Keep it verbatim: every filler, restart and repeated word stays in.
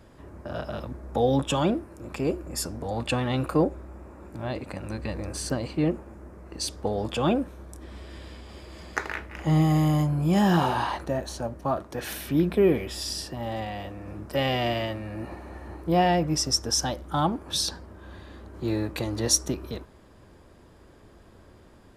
uh, ball joint. Okay, it's a ball joint ankle. All right, you can look at inside here. It's ball joint. And yeah, that's about the figures. And then yeah, this is the side arms. You can just stick it